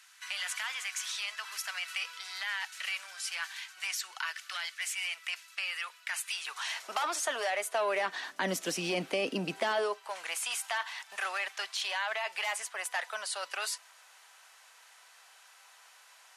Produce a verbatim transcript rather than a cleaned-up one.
en las calles exigiendo justamente la renuncia de su actual presidente Pedro Castillo. Vamos a saludar a esta hora a nuestro siguiente invitado, congresista Roberto Chiabra. Gracias por estar con nosotros.